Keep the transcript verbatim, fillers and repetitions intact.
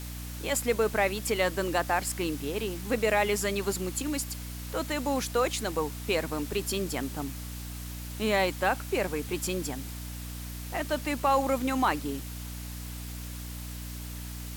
Если бы правителя Донготарской империи выбирали за невозмутимость, то ты бы уж точно был первым претендентом. Я и так первый претендент. Это ты по уровню магии.